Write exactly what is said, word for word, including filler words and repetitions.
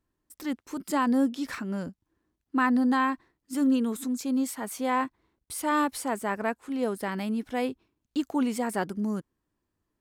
Street food जानो गिखाङो, मानोना जोंनि नसुंसेनि सासेआ फिसा फिसा जाग्रा खुलियाव जानायनिफ्राय इक'ली जाजादोंमोन।